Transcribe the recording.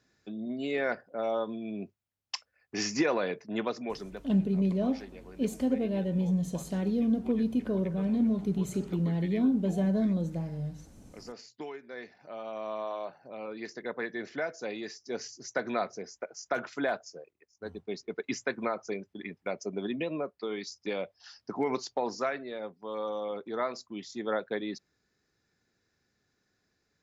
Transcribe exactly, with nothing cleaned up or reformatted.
En primer lloc, és cada vegada més necessària una política urbana multidisciplinària basada en les dades. Застойной есть такая понятие инфляция, есть стагнация, стагфляция. Знаете, то есть это и стагнация, и инфляция одновременно, то есть такое вот сползание в иранскую, северокорейскую.